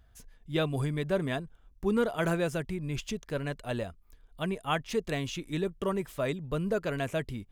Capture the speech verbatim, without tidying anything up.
या मोहिमेदरम्यान पुनर्आढाव्यासाठी निश्चित करण्यात आल्या आणि आठशे त्र्याऐंशी इलेक्ट्रॉनिक फाईल बंद करण्यासाठी